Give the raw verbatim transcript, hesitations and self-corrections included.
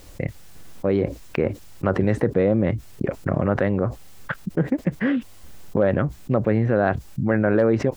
Eh, Oye, ¿qué? ¿No tienes T P M? Yo, no, no tengo. Bueno, no puedes instalar. Bueno, le hice